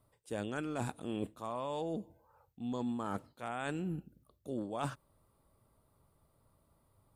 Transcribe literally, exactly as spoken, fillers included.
Janganlah engkau memakan kuah